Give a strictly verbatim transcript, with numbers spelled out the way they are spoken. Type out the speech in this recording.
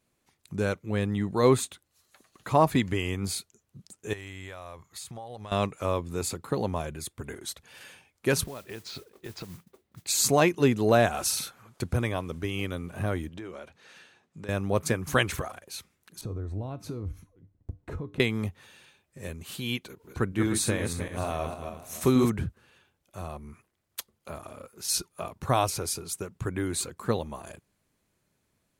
that when you roast coffee beans, a uh, small amount of this acrylamide is produced. Guess what? It's it's a slightly less, depending on the bean and how you do it, than what's in French fries. So there's lots of cooking and heat producing uh, food um, uh, uh, processes that produce acrylamide.